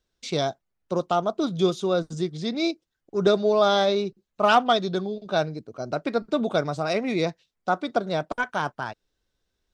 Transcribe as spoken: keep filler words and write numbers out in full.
Indonesia, terutama tuh Joshua Zirkzee ini udah mulai ramai didengungkan gitu kan. Tapi tentu bukan masalah M U ya, tapi ternyata katanya